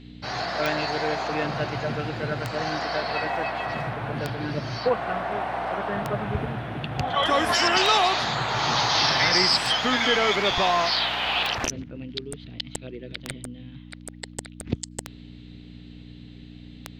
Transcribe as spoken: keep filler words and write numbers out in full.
Pagani Guru Suyanta di Jaga Guru Raksari di Jaga Raksari kepada dengan post langsung pada time kami itu goes for a lob and he's spooned it over the bar. Pemain dulu saya sekali dah kata